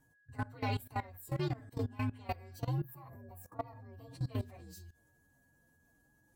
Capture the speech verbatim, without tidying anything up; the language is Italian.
Dopo la restaurazione ottenne anche la docenza alla Scuola Politecnica di Parigi.